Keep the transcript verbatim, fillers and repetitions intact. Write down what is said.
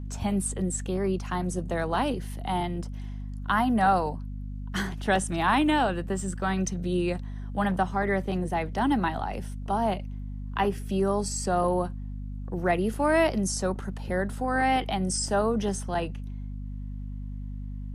tense and scary times of their life. And I know, trust me, I know that this is going to be one of the harder things I've done in my life, but I feel so ready for it and so prepared for it and so just like